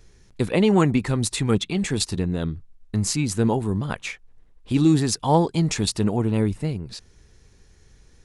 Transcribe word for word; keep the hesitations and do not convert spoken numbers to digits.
If anyone becomes too much interested in them and sees them overmuch, he loses all interest in ordinary things.